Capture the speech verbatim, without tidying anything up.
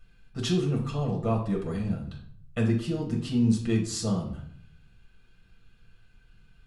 The children of Connell got the upper hand, and they killed the king's big son.